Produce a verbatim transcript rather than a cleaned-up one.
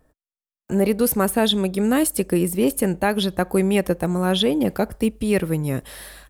Наряду с массажем и гимнастикой известен также такой метод омоложения, как тейпирование.